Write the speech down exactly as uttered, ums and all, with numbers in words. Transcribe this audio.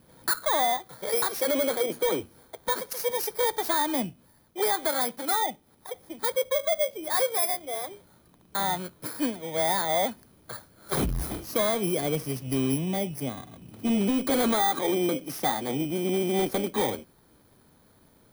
Ako? Eh, isa naman na kayo ito eh. At bakit siya sinasikreto sa amin? We have the right to know. At ito ba na siya? Ay, meron din? Um, well... Sorry, I was just doing my job. Hindi ka na makakaunin mag-isa nang hindi nililin sa likod.